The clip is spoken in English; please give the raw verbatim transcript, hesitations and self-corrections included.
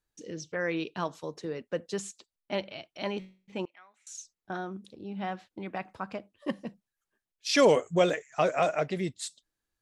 is very helpful to it. But just a- anything else um, that you have in your back pocket? Sure. Well, I, I'll give you